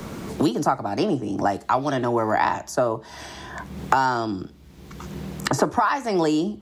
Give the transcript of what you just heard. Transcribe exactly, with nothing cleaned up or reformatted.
we can talk about anything. Like, I want to know where we're at. So, um, surprisingly,